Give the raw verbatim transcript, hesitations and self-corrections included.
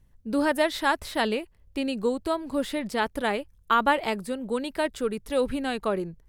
দুহাজার সাত সালে, তিনি গৌতম ঘোষের যাত্রায় আবার একজন গণিকার চরিত্রে অভিনয় করেন।